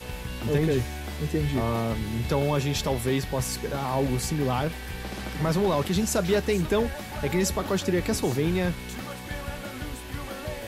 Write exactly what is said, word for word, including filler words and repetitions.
Entende? Ok, entendi. Uh, então a gente talvez possa esperar algo similar. Mas vamos lá, o que a gente sabia até então é que nesse pacote teria Castlevania,